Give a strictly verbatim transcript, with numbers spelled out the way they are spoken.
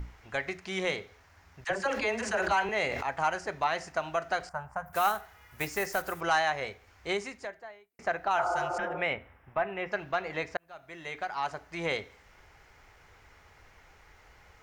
गठित की है। दरअसल केंद्र सरकार ने अठारह से बाईस सितंबर तक संसद का विशेष सत्र बुलाया है। ऐसी चर्चा है कि सरकार संसद में वन नेशन वन इलेक्शन का बिल लेकर आ सकती है।